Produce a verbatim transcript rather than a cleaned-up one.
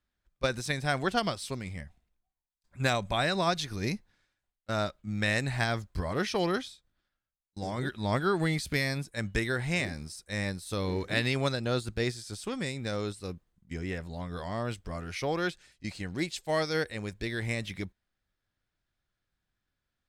But at the same time, we're talking about swimming here. Now, biologically, uh, men have broader shoulders, longer longer wingspans, and bigger hands. And so anyone that knows the basics of swimming knows the you know you have longer arms, broader shoulders. You can reach farther, and with bigger hands, you can